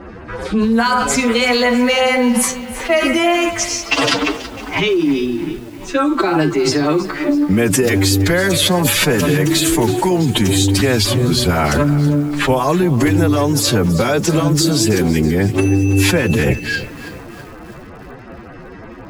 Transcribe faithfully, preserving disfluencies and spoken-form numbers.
Natuurelement FedEx. Hey, zo kan het dus ook. Met de experts van FedEx voorkomt u stress op de zaak. Voor al uw binnenlandse en buitenlandse zendingen, FedEx.